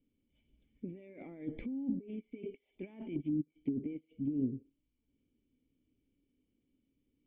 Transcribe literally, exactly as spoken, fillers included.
There are two basic strategies to this game.